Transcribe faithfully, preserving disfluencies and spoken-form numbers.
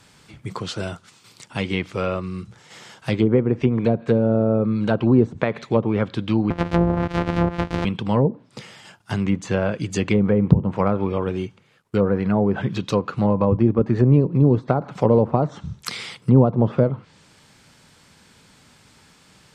because uh, I gave um, I gave everything that um, that we expect what we have to do with in tomorrow, and it's uh, it's a game very important for us. We already we already know. We don't need to talk more about this, but it's a new new start for all of us, new atmosphere.